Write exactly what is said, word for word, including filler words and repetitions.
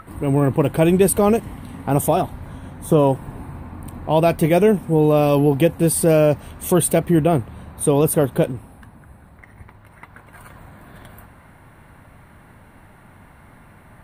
and we're going to put a cutting disc on it and a file. So all that together, we'll uh, we'll get this uh, first step here done. So let's start cutting.